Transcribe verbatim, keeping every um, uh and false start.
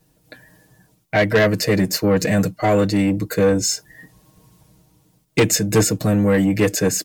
I gravitated towards anthropology because it's a discipline where you get to